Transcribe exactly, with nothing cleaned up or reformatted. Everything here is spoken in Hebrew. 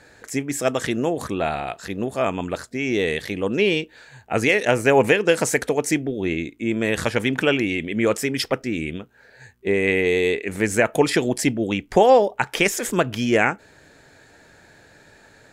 תקציב משרד החינוך לחינוך הממלכתי חילוני, אז, אז זה עובר דרך הסקטור הציבורי, עם חשבים כלליים, עם יועצים משפטיים, וזה הכל שירות ציבורי. פה הכסף מגיע